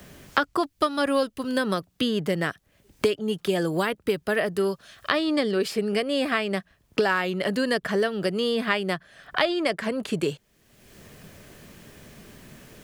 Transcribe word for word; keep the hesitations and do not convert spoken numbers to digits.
ꯑꯀꯨꯞꯄ ꯃꯔꯣꯜ ꯄꯨꯝꯅꯃꯛ ꯄꯤꯗꯅ ꯇꯦꯛꯅꯤꯀꯦꯜ ꯋꯥꯏꯠ ꯄꯦꯄꯔ ꯑꯗꯨ ꯑꯩꯅ ꯂꯣꯏꯁꯤꯟꯒꯅꯤ ꯍꯥꯏꯅ ꯀ꯭ꯂꯥꯏꯦꯟꯠ ꯑꯗꯨꯅ ꯈꯜꯂꯝꯒꯅꯤ ꯍꯥꯏꯅ ꯑꯩꯅ ꯈꯟꯈꯤꯗꯦ꯫